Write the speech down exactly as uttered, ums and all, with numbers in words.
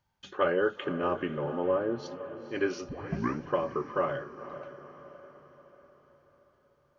Prior cannot be normalized and is the improper prior.